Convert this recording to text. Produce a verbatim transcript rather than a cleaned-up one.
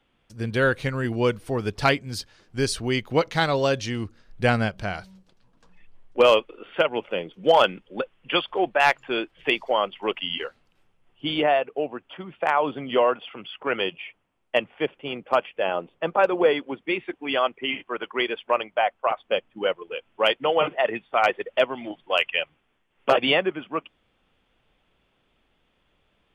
than Derrick Henry would for the Titans this week. What kind of led you down that path? Well, several things. One, just go back to Saquon's rookie year. He had over two thousand yards from scrimmage and fifteen touchdowns. And by the way, was basically on pace for the greatest running back prospect who ever lived, right? No one at his size had ever moved like him. By the end of his rookie